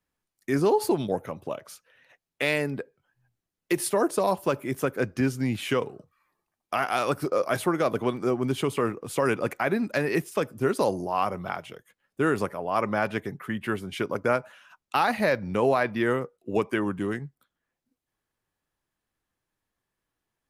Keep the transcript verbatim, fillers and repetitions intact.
is also more complex. And it starts off like it's like a Disney show. I, I like I swear to God, like when when the show started started, like I didn't, and it's like there's a lot of magic. There is like a lot of magic and creatures and shit like that. I had no idea what they were doing.